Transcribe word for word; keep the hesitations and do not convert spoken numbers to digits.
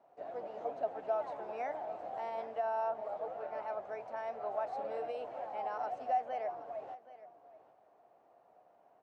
For the Hotel for Dogs premiere, and uh, I hope we're going to have a great time. Go watch the movie, and uh, I'll see you guys later.